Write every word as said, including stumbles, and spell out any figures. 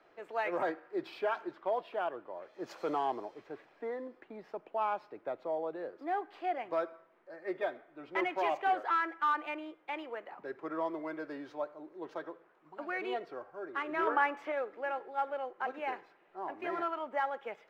his legs. Right. It's, shat it's called Shatterguard. It's phenomenal. It's a thin piece of plastic. That's all it is. No kidding. But again, there's no prop. And it just goes on on any any window. They put it on the window. They use like looks like a, my Where hands do you, are hurting. I know, mine too. Little a little uh, yeah. Oh, I'm feeling man. a little delicate.